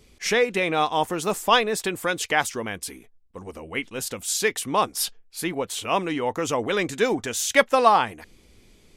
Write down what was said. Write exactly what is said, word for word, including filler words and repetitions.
Chez Dana offers the finest in French gastromancy, but with a wait list of six months. See what some New Yorkers are willing to do to skip the line.